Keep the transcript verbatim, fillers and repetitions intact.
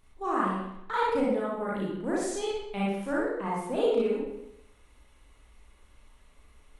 Why, I could no more eat worsted and fruit as they do.